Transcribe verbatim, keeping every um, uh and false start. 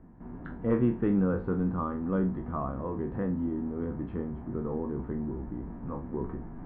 everything at a certain time, like the car, okay, ten years, you know, we have to change because the audio thing will be not working.